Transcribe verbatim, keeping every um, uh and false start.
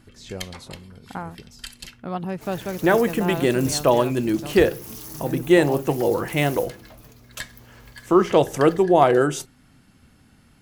könen som, som ah. det finns. Man har ju föreslagit Now we can begin installing the new kit. I'll begin with the lower handle. First I'll thread the wires